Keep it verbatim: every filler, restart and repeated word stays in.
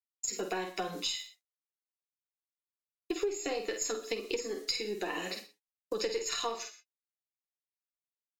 of a bad bunch. If we say that something isn't too bad, or that it's half